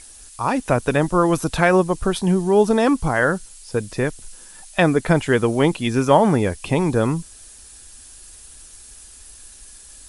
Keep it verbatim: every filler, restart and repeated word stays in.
"I thought that emperor was the title of a person who rules an empire," said Tip, "and the country of the Winkies is only a kingdom."